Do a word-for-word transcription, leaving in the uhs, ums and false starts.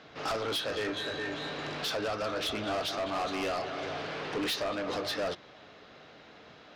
आगरा साहेब सजादा नशीन आस्थाना Alia police थाने बहुत से